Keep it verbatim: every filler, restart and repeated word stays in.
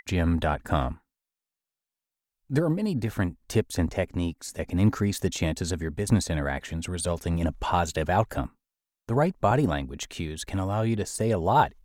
gym dot com. There are many different tips and techniques that can increase the chances of your business interactions resulting in a positive outcome. The right body language cues can allow you to say a lot